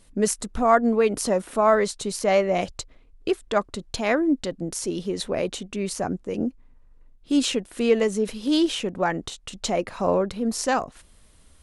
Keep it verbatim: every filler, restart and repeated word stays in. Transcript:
Mister Pardon went so far as to say that, if Doctor Tarrant didn't see his way to do something, he should feel as if he should want to take hold himself.